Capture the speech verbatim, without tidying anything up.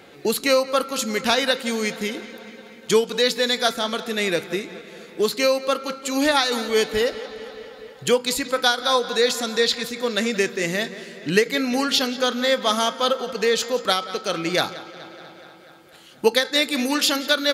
उसके ऊपर कुछ मिठाई रखी हुई थी जो उपदेश देने का सामर्थ्य नहीं रखती, उसके ऊपर कुछ चूहे आए हुए थे जो किसी प्रकार का उपदेश संदेश किसी को नहीं देते हैं, लेकिन मूल शंकर ने वहां पर उपदेश को प्राप्त कर लिया। वो कहते हैं कि मूल शंकर ने